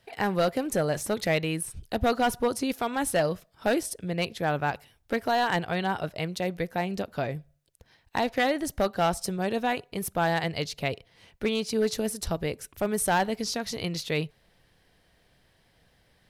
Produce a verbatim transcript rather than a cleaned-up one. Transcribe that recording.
And welcome to Let's Talk Tradies, a podcast brought to you from myself, host Monique Dralovac, bricklayer and owner of m j bricklaying dot co. I have created this podcast to motivate, inspire and educate, bringing to you a choice of topics from inside the construction industry.